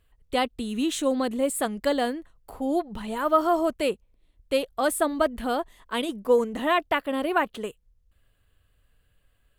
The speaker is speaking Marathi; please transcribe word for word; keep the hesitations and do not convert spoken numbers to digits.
त्या टीव्ही शोमधले संकलन खूप भयावह होते. ते असंबद्ध आणि गोंधळात टाकणारे वाटले.